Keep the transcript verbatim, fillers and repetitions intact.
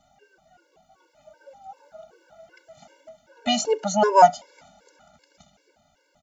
Песни познавать.